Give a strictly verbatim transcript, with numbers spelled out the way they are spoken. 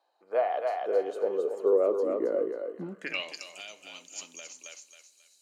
that that I just wanted to throw out to you guys. Okay. No, I have one some left left left.